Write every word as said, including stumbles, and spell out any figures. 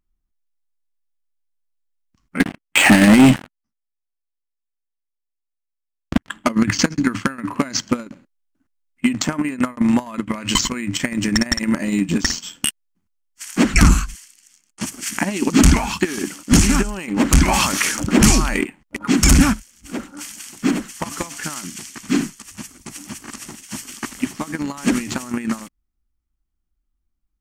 Okay. I've accepted your friend request, but you tell me you're not a mod, but I just saw you change your name and you just... Hey, what the fuck, dude? What are you doing? What the fuck? Why? Fuck off, cunt. You fucking lied to me telling me not